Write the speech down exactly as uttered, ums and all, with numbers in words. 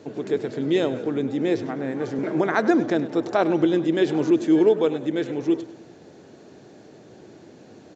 نقول ثلاثة بالمئة ونقول الاندماج معناه نجم منعدم. كان تقارنوا بالاندماج موجود في أوروبا، الاندماج موجود